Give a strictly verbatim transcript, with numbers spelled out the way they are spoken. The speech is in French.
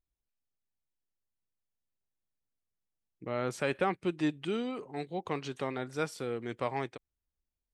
Bah, ça a été un peu des deux. En gros, quand j'étais en Alsace, euh, mes parents étaient